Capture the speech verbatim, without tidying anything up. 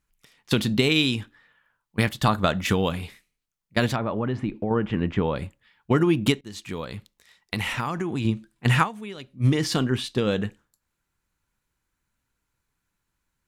So today we have to talk about joy. We got to talk about what is the origin of joy. Where do we get this joy? And how do we, and how have we like misunderstood